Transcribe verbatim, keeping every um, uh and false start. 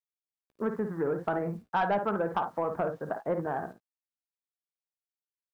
which is really funny. Uh, that's one of the top four posts in the